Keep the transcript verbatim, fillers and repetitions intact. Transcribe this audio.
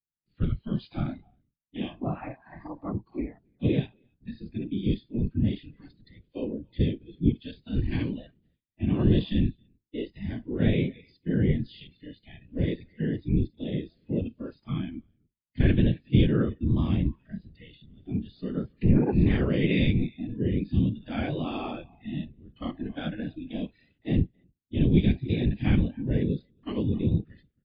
for the first time. Yeah, well, I, I hope I'm clear. Oh, yeah, this is going to be useful information for us to take forward, too, because we've just done Hamlet, and our mission is to have Ray experience Shakespeare's canon. Ray is experiencing these plays for the first time, kind of in a theater of the mind presentation. Like I'm just sort of narrating and reading some of the dialogue, and we're talking about it as we go. And, you know, we got to the end of Hamlet, and Ray was probably the only person